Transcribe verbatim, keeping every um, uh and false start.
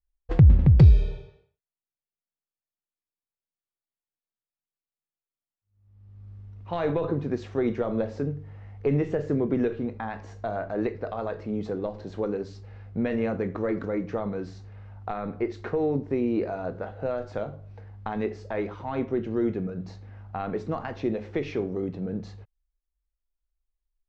Hi, welcome to this free drum lesson. In this lesson we'll be looking at uh, a lick that I like to use a lot, as well as many other great, great drummers. Um, it's called the, uh, the Hurter, and it's a hybrid rudiment. Um, it's not actually an official rudiment.